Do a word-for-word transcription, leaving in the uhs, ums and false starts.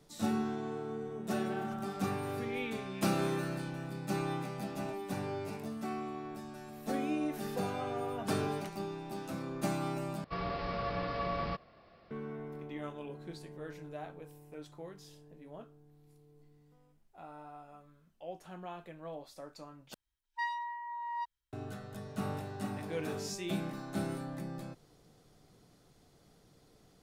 Acoustic version of that with those chords if you want. Um, Old Time Rock and Roll starts on G and go to C.